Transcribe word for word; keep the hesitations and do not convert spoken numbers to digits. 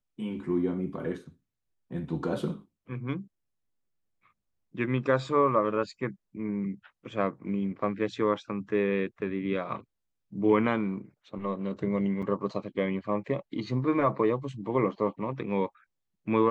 incluyo a mi pareja. En tu caso, Ujú. Yo en mi caso, la verdad es que, mm, o sea, mi infancia ha sido bastante, te diría, buena, en- o sea, no, no tengo ningún reproche acerca de mi infancia y siempre me he apoyado pues un poco los dos, ¿no? Tengo muy